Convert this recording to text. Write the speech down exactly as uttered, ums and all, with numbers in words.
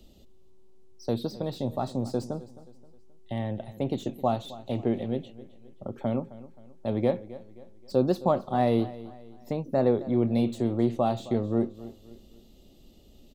So it's just finishing flashing the system, and I think it should flash a boot image or a kernel. There we go. So at this point, I think that it, you would need to reflash your root